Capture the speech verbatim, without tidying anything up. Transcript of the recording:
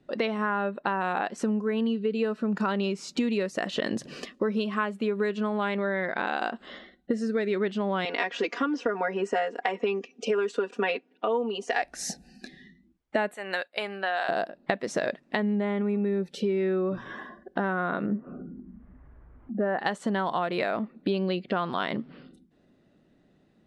they have uh, some grainy video from Kanye's studio sessions where he has the original line where, uh, this is where the original line actually comes from, where he says, I think Taylor Swift might owe me sex. That's in the, in the episode. And then we move to, um, the S N L audio being leaked online.